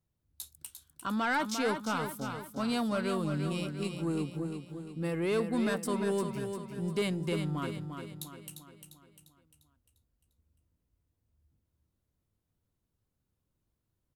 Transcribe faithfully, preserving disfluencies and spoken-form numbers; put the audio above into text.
Amarachi Okafor, onye nwere onyinye ịgụ egwu, mere egwu metụrụ obi nde nde mmadụ.